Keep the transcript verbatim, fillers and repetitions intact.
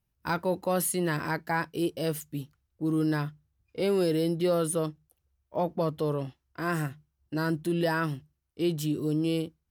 Akụkọ si n'aka A F P kwuru na enwere ndị ọzọ ọ kpọtụrụ aha na ntụle ahụ eji onye